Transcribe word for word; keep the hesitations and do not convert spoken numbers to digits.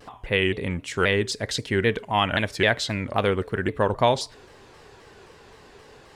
paid in trades executed on N F T X and other liquidity protocols.